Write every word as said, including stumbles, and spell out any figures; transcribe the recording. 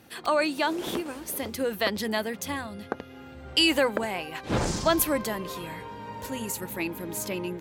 or a young hero sent to avenge another town. Either way, once we're done here, please refrain from staining